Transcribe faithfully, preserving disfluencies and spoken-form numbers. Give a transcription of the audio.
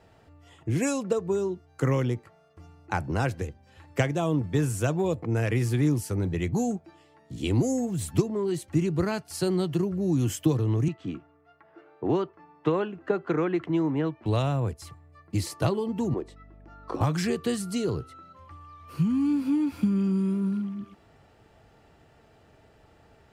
Жил да был кролик. Однажды, когда он беззаботно резвился на берегу, ему вздумалось перебраться на другую сторону реки. Вот только кролик не умел плавать, и стал он думать, как же это сделать?